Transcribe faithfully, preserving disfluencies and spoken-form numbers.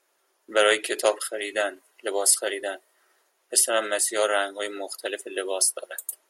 برای کتاب خریدن، لباس خریدن. پسرم مسیحا رنگ‌های مختلف لباس دارد.